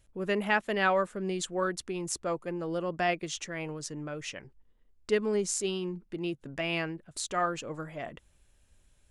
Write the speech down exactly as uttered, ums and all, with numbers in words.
Within half an hour from these words being spoken, the little baggage train was in motion, dimly seen beneath the band of stars overhead.